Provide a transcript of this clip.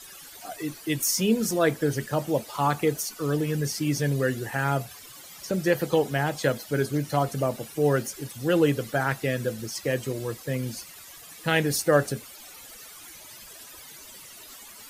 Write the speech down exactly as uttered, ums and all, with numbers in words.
Uh, it, it seems like there's a couple of pockets early in the season where you have some difficult matchups, but as we've talked about before, it's it's really the back end of the schedule where things kind of start to